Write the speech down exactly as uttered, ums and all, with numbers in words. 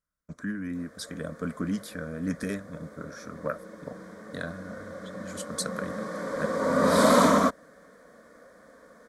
non plus, et- parce qu'elle est un peu alcoolique, euh, elle l'était, donc euh, je, voilà. Bon, il y a, il y a des choses comme ça pas évidentes. Ouais.